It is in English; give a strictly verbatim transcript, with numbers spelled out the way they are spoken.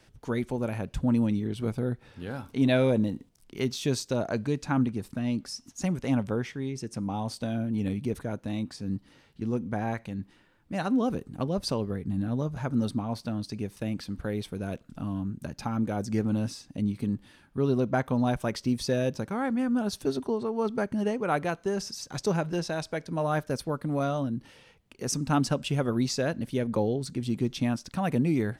grateful that I had twenty-one years with her. Yeah. You know, and it, it's just a, a good time to give thanks. Same with anniversaries. It's a milestone. You know, you give God thanks and you look back and, man, I love it. I love celebrating and I love having those milestones to give thanks and praise for that um, that time God's given us. And you can really look back on life like Steve said. It's like, all right, man, I'm not as physical as I was back in the day, but I got this. I still have this aspect of my life that's working well. And it sometimes helps you have a reset. And if you have goals, it gives you a good chance to kind of like a new year.